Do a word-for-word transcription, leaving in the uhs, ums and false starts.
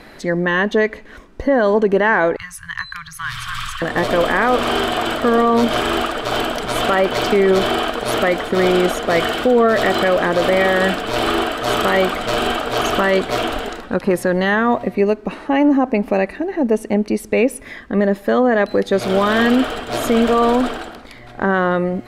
So your magic pill to get out is an echo design. So I'm just going to echo out, curl, spike two, spike three, spike four, echo out of there, spike, spike. Okay, so now if you look behind the hopping foot, I kind of have this empty space. I'm going to fill that up with just one single um,